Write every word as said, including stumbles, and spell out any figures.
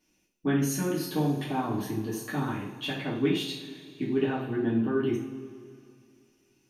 When he saw the storm clouds in the sky, Jaka wished he would have remembered it.